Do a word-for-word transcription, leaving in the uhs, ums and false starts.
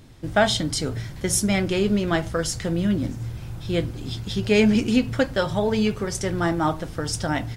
confession to. This man gave me my first communion. He had, he gave me, he put the Holy Eucharist in my mouth the first time.